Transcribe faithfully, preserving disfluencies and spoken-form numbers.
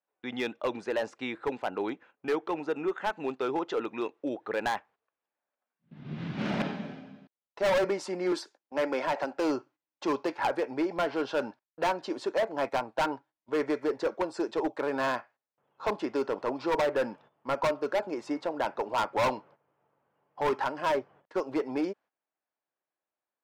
Tuy nhiên, ông Zelensky không phản đối nếu công dân nước khác muốn tới hỗ trợ lực lượng Ukraine. Theo a bê xê News, ngày mười hai tháng tư, Chủ tịch Hạ viện Mỹ Mike Johnson đang chịu sức ép ngày càng tăng về việc viện trợ quân sự cho Ukraine, không chỉ từ Tổng thống Joe Biden mà còn từ các nghị sĩ trong Đảng Cộng hòa của ông. Hồi tháng hai, Thượng viện Mỹ